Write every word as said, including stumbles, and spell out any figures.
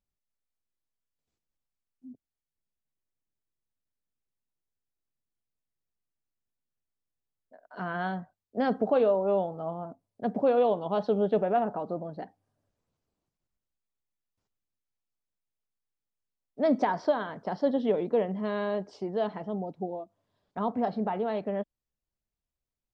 啊，那不会游泳的话，那不会游泳的话，是不是就没办法搞这个东西啊？那假设啊，假设就是有一个人他骑着海上摩托，然后不小心把另外一个人